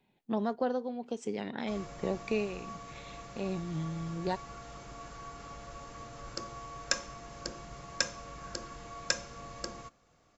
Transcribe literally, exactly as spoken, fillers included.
No me acuerdo cómo que se llama él. Creo que em, Jack.